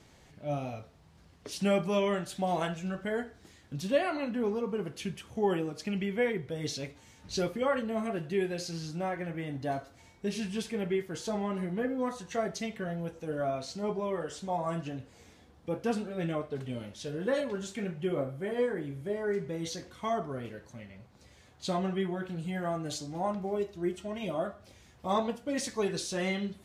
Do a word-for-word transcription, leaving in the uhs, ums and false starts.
uh, snowblower and small engine repair. And today I'm going to do a little bit of a tutorial. It's going to be very basic. So if you already know how to do this, this is not going to be in depth. This is just going to be for someone who maybe wants to try tinkering with their uh, snowblower or small engine, but doesn't really know what they're doing. So today we're just going to do a very, very basic carburetor cleaning. So I'm going to be working here on this Lawn Boy three twenty R. Um, it's basically the same